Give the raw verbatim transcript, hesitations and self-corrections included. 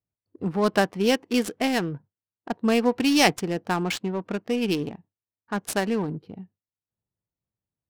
Вот ответ из Н, от моего приятеля, тамошнего протоиерея, отца Леонтия.